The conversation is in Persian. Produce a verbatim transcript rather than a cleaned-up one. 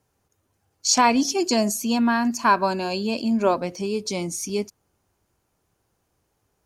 شریک جنسی من توانایی این رابطهی جنسی